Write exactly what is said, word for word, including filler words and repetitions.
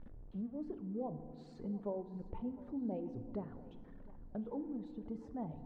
He was at once involved in a painful maze of doubt and almost of dismay.